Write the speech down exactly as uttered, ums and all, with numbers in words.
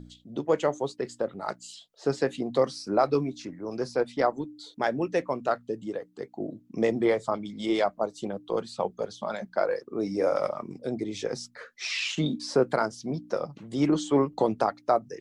după ce au fost externați, să se fi întors la domiciliu, unde să fie avut mai multe contacte directe cu membrii ai familiei, aparținători sau persoane care îi uh, îngrijesc și să transmită virusul contactat de